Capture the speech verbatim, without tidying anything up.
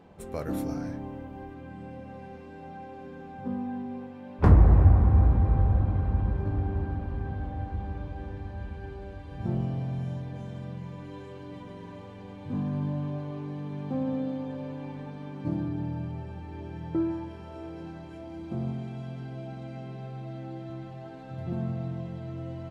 Butterfly.